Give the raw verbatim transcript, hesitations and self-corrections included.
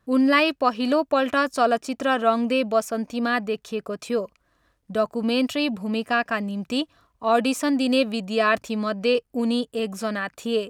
उनलाई पहिलोपल्ट चलचित्र रङ दे बसन्तीमा देखिएको थियो, डकुमेन्ट्री भूमिकाका निम्ति अडिसन दिने विद्यार्थीमध्ये उनी एकजना थिए।